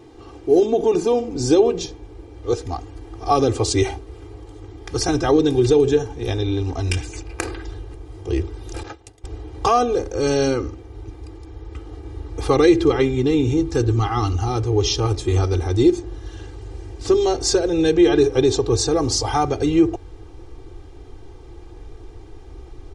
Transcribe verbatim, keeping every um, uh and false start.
وأم كلثوم زوج عثمان، هذا الفصيح، بس احنا تعودنا نقول زوجة يعني للمؤنث. طيب قال آه فريت عينيه تدمعان، هذا هو الشاهد في هذا الحديث. ثم سأل النبي عليه الصلاة والسلام الصحابة أيكم